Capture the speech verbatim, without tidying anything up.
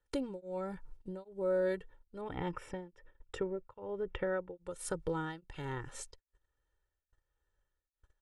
nothing more, no word, no accent, to recall the terrible but sublime past.